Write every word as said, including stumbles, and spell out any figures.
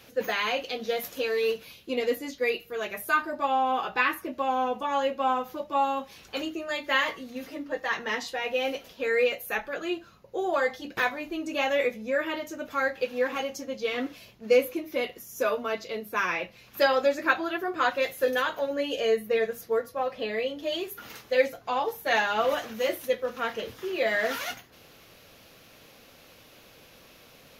the bag and just carry, you know, this is great for like a soccer ball, a basketball, volleyball, football, anything like that. You can put that mesh bag in, carry it separately, or keep everything together. If you're headed to the park, if you're headed to the gym, this can fit so much inside. So there's a couple of different pockets. So not only is there the sports ball carrying case, there's also this zipper pocket here.